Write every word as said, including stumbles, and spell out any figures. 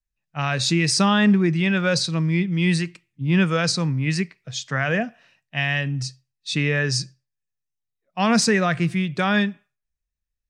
Uh, she is signed with Universal Mu- Music, Universal Music Australia, and she has honestly, like, if you don't